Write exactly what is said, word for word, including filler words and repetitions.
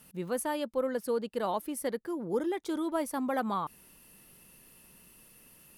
விவசாய பொருள சோதிக்கிற ஆபீசருக்கு ஒரு லட்சம் ரூபாய் சம்பளமா?